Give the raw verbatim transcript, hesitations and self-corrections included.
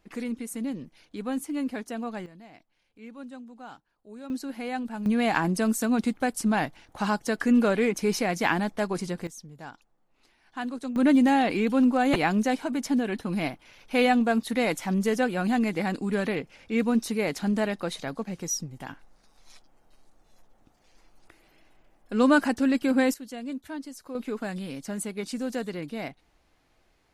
그린피스는 이번 승인 결정과 관련해 일본 정부가 오염수 해양 방류의 안정성을 뒷받침할 과학적 근거를 제시하지 않았다고 지적했습니다. 한국 정부는 이날 일본과의 양자 협의 채널을 통해 해양 방출의 잠재적 영향에 대한 우려를 일본 측에 전달할 것이라고 밝혔습니다. 로마 가톨릭 교회 수장인 프란치스코 교황이 전 세계 지도자들에게